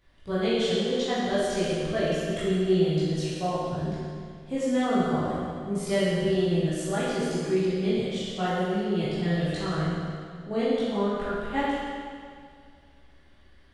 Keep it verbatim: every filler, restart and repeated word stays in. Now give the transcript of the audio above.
explanation which had thus taken place between me and Mister Falkland, his melancholy, instead of being in the slightest degree diminished by the lenient hand of time, went on perpetually.